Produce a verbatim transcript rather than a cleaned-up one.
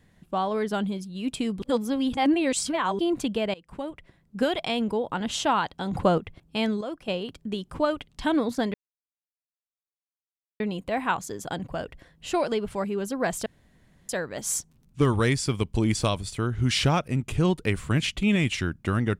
followers on his YouTube to get a, quote, good angle on a shot, unquote, and locate the, quote, tunnels under underneath their houses, unquote, shortly before he was arrested for service. The race of the police officer who shot and killed a French teenager during a